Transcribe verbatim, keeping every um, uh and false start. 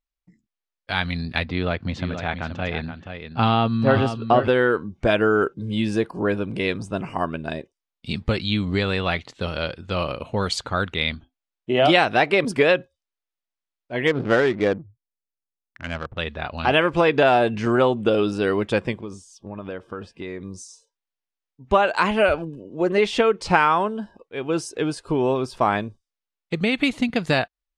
I mean, I do like me some Attack like on some Titan. on Titan. Um, there are just um, other better music rhythm games than Harmonite. But you really liked the the horse card game. Yeah, yeah, that game's good. That game is very good. I never played that one. I never played uh, Drill Dozer, which I think was one of their first games. But I don't. When they showed Town, it was it was cool. It was fine. It made me think of that